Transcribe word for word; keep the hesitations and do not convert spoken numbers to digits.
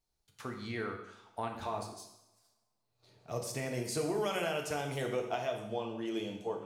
per year on causes. Outstanding. So we're running out of time here, but I have one really important